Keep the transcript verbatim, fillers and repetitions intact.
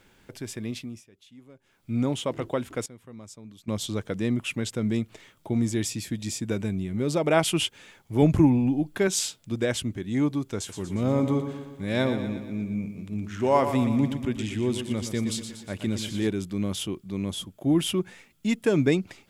Excelente iniciativa, não só para a qualificação e formação dos nossos acadêmicos, mas também como exercício de cidadania. Meus abraços vão para o Lucas, do décimo período, está se formando, né? um, um, um jovem muito prodigioso que nós temos aqui nas fileiras do nosso, do nosso curso. E também